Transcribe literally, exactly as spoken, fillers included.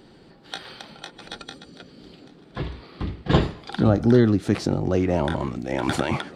They're like literally fixing to lay down on the damn thing.